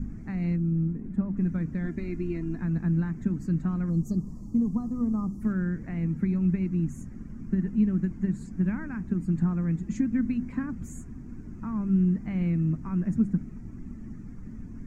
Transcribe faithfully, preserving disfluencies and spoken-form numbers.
um, talking about their baby and, and, and lactose intolerance, and you know whether or not for um, for young babies that you know that that, that are lactose intolerant, should there be caps on um, on I suppose the